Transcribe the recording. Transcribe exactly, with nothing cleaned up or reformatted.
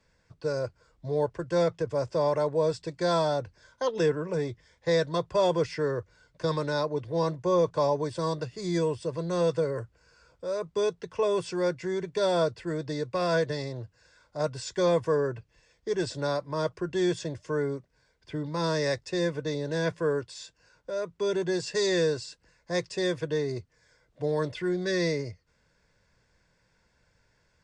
The more productive I thought I was to God, I literally had my publisher coming out with one book always on the heels of another. Uh, but the closer I drew to God through the abiding, I discovered it is not my producing fruit through my activity and efforts, uh, but it is His activity born through me.